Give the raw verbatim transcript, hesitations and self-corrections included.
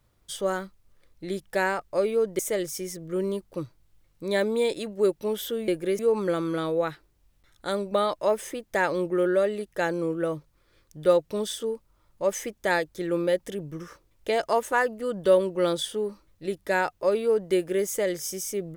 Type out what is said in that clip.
Swa lika oyo celsius bruniku nyamie ibueku su degree yo mlamlawa angban ofita nglolo lika nulo dokunsu ofita kilometri bru ke ofaju donglonsu lika oyo degree celsius